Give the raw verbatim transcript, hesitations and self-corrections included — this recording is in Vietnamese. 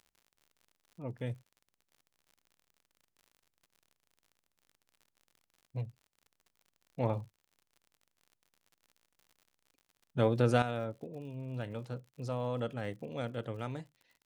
Ok. Ừ. Wow. Đâu, thật ra là cũng rảnh đâu thật, do đợt này cũng là đợt đầu năm ấy.